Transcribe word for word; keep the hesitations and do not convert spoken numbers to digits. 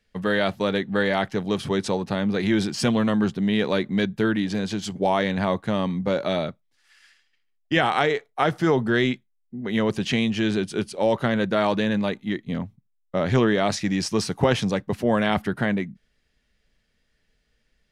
very athletic, very active, lifts weights all the time. Like he was at similar numbers to me at like mid thirties, and it's just why and how come. But uh, yeah, I I feel great. You know, with the changes, it's it's all kind of dialed in, and like you you know, uh, Hillary asked you these lists of questions like before and after, kind of